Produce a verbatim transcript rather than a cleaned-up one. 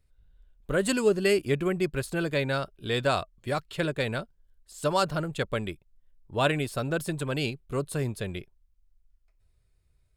ప్రజలు వదిలే ఎటువంటి ప్రశ్నలకైనా లేదా వ్యాఖ్యలకైనా సమాధానం చెప్పండి, వారిని సందర్శించమని ప్రోత్సహించండి.